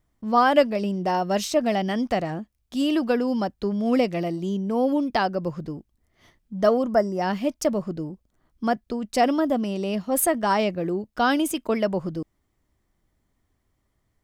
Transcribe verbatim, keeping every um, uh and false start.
ವಾರಗಳಿಂದ ವರ್ಷಗಳ ನಂತರ, ಕೀಲುಗಳು ಮತ್ತು ಮೂಳೆಗಳಲ್ಲಿ ನೋವುಂಟಾಗಬಹುದು, ದೌರ್ಬಲ್ಯ ಹೆಚ್ಚಬಹುದು, ಮತ್ತು ಚರ್ಮದ ಮೇಲೆ ಹೊಸ ಗಾಯಗಳು ಕಾಣಿಸಿಕೊಳ್ಳಬಹುದು.